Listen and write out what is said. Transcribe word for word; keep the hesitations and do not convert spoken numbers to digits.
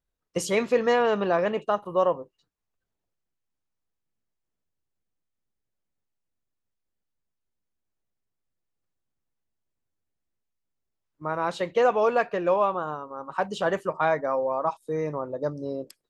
تسعين في المية من الاغاني بتاعته ضربت. ما انا عشان كده بقول لك اللي هو ما ما ما حدش عارف له حاجه، هو راح فين ولا جه منين.